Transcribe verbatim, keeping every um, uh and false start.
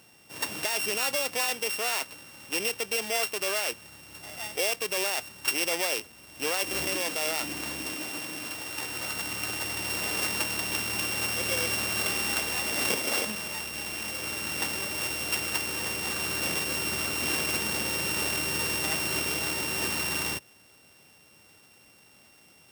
Guys, you're not going to climb this rock. You need to be more to the right. Or to the left. Either way. You're right in the middle of the rock. Okay.